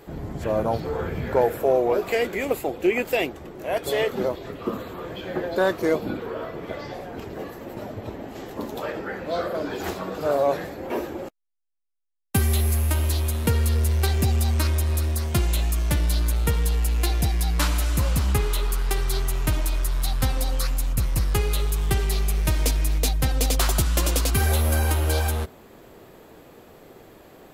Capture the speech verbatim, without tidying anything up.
so I don't go forward. Okay, beautiful. Do your thing. That's it. Yeah. Thank you. Uh,